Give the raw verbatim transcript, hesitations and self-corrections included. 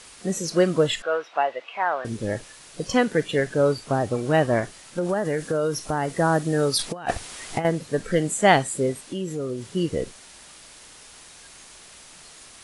Missus Wimbush goes by the calendar. The temperature goes by the weather. The weather goes by God knows what. And the princess is easily heated.